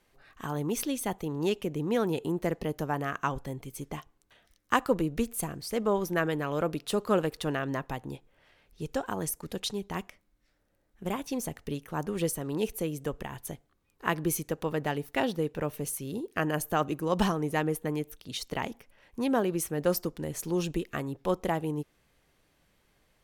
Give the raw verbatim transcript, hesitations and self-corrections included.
Ale myslí sa tým niekedy mylne interpretovaná autenticita. Akoby byť sám sebou znamenalo robiť čokoľvek, čo nám napadne. Je to ale skutočne tak? Vrátim sa k príkladu, že sa mi nechce ísť do práce. Ak by si to povedali v každej profesii a nastal by globálny zamestnanecký štrajk, nemali by sme dostupné služby ani potraviny.